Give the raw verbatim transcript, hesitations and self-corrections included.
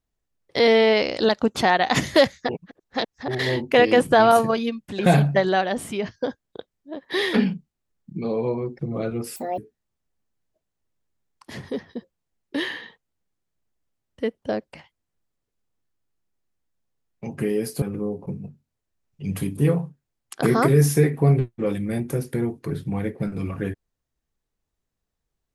Eh, la cuchara. Ok, Creo que estaba dice. muy implícita en la oración. No, qué malo soy. Te toca. Ok, esto es algo como intuitivo. Que Ajá. crece cuando lo alimentas, pero pues muere cuando lo riegas.